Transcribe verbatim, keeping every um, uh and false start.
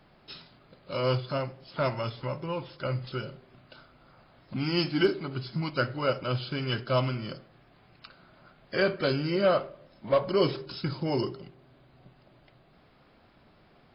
э, сам, сам ваш вопрос в конце. Мне интересно, почему такое отношение ко мне. Это не вопрос к психологам.